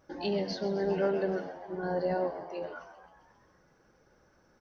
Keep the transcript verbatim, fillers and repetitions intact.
y asume el rol de madre adoptiva.